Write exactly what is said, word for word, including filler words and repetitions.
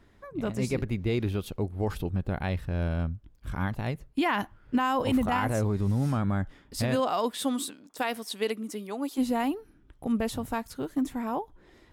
Dat is ik heb het idee dus dat ze ook worstelt met haar eigen geaardheid. Ja, nou of inderdaad. Geaardheid, hoe je het wil noemen, maar... maar ze hè. wil ook soms, twijfelt ze, wil ik niet een jongetje zijn? Komt best wel vaak terug in het verhaal.